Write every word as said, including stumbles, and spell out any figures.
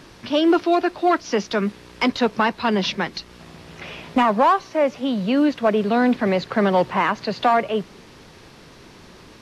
came before the court system and took my punishment. Now, Ross says he used what he learned from his criminal past to start a